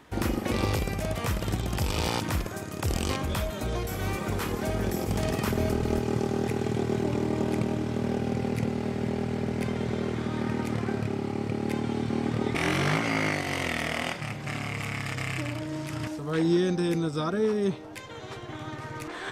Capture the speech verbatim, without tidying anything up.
भाई ये ዛሬ